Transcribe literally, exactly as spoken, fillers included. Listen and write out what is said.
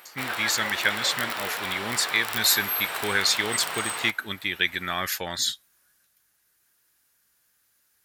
dieser Mechanismen auf Unionsebene sind die Kohäsionspolitik und die Regionalfonds.